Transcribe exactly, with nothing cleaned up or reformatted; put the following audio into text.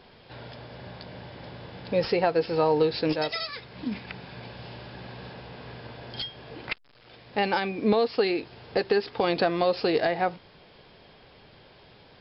You see how this is all loosened up. And I'm mostly, at this point, I'm mostly, I have